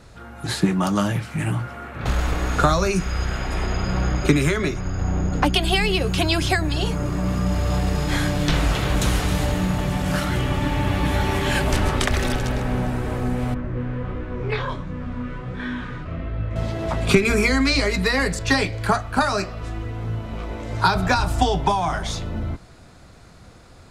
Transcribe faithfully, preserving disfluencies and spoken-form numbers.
You saved my life, you know. Carly, can you hear me? I can hear you. Can you hear me? No. Can you hear me? Are you there? It's Jake. Car- Carly, I've got full bars.